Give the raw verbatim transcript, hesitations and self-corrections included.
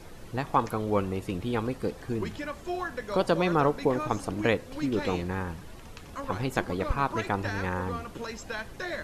และความกังวลในสิ่งที่ยังไม่เกิดขึ้นก็จะไม่มารบกวนความสำเร็จที่อยู่ตรงหน้าทำให้ศักยภาพในการทำงาน